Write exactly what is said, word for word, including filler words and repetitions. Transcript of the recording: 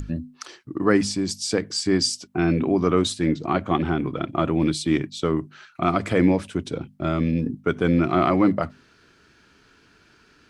mm. racist, sexist, and all of those things. I can't handle that. I don't want to see it. So uh, I came off Twitter. Um, but then I, I went back